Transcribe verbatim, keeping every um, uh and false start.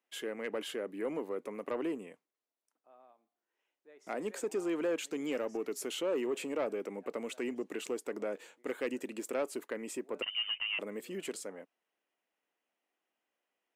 Шемы и большие объемы в этом направлении. Они, кстати, заявляют, что не работают в США и очень рады этому, потому что им бы пришлось тогда проходить регистрацию в комиссии по торговле фьючерсами.